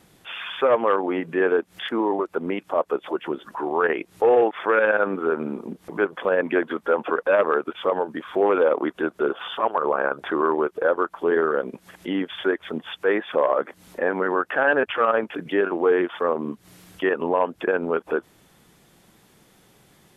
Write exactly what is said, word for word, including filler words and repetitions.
summer we did a tour with the Meat Puppets, which was great. Old friends, and we've been playing gigs with them forever. The summer before that, we did the Summerland tour with Everclear and Eve Six and Space Hog, and we were kind of trying to get away from getting lumped in with the